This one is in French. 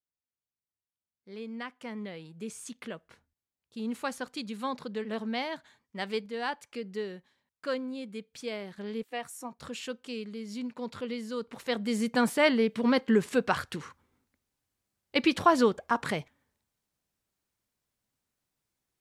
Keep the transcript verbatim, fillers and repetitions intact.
Les naquins-œil des cyclopes, qui, une fois sortis du ventre de leur mère, n'avaient de hâte que de cogner des pierres, les faire s'entrechoquer les unes contre les autres pour faire des étincelles et pour mettre le feu partout. Et puis trois autres, après.